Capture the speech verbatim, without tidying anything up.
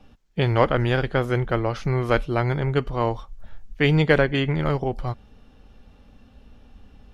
In Nordamerika sind Galoschen seit langem im Gebrauch, weniger dagegen in Europa.